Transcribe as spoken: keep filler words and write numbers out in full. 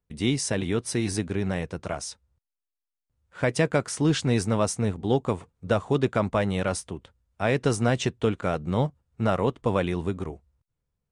людей сольется из игры на этот раз. Хотя, как слышно из новостных блоков, доходы компании растут, а это значит только одно – народ повалил в игру.